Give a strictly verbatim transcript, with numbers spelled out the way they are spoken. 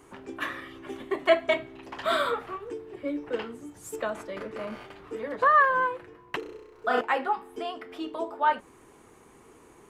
I hate this. It's disgusting, okay? You're Bye! Like, I don't think people quite